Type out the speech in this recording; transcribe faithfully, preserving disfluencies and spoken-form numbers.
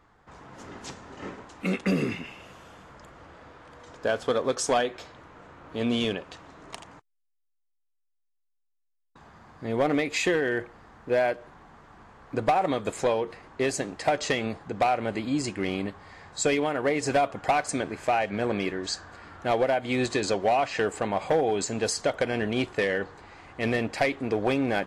That's what it looks like in the unit. And you want to make sure that the bottom of the float isn't touching the bottom of the Easy Green, so you want to raise it up approximately five millimeters. Now what I've used is a washer from a hose and just stuck it underneath there, and then tightened the wing nut